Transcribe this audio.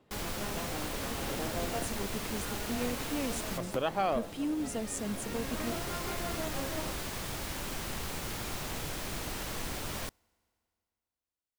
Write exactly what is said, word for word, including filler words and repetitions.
Because the air clears them. الصراحة perfumes are sensible because